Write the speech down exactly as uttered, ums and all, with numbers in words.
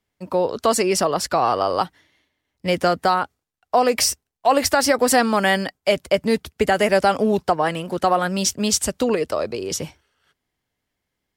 niin kuin tosi isolla skaalalla. Niin tota, oliks, oliks taas joku semmoinen, että et nyt pitää tehdä jotain uutta vai niin kuin tavallaan mistä mist se tuli toi biisi?